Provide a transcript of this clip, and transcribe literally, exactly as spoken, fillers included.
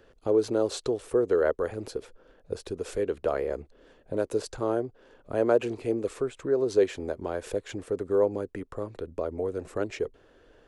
I was now still further apprehensive as to the fate of Diane, and at this time I imagine came the first realization that my affection for the girl might be prompted by more than friendship.